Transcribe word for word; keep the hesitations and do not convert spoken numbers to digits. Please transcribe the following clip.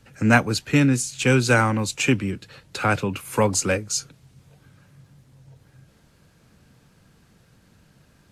and that was pianist Joe Zawinul's tribute titled Frog's Legs.